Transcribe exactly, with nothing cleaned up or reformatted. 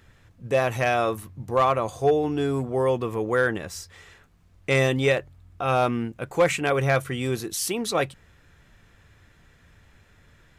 that have brought a whole new world of awareness. And yet, um, a question I would have for you is, it seems like